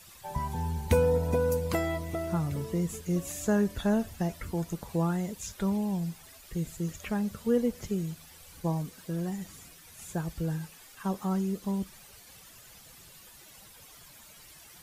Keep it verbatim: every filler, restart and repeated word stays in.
Oh, this is so perfect for the quiet storm. This is Tranquility from Les Sabla. How are you all